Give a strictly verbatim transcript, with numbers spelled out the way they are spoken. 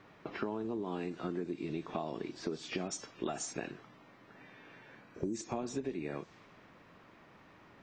drawing a line under the inequality, so it's just less than. Please pause the video